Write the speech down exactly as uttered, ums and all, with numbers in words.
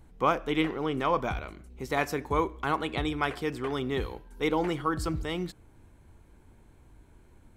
but they didn't really know about him. His dad said, quote, "I don't think any of my kids really knew. They'd only heard some things,